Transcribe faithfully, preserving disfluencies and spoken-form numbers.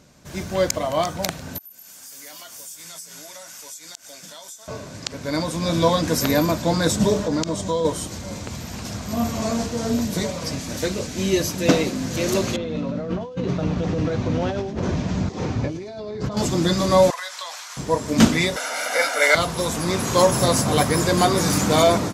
Tipo de trabajo se llama cocina segura, cocina con causa. Que tenemos un eslogan que se llama comes tú, comemos todos. Sí, sí, perfecto. Y este, ¿qué es lo que lograron hoy? Estamos con un reto nuevo. El día de hoy estamos cumpliendo un nuevo reto por cumplir, entregar dos mil tortas a la gente más necesitada.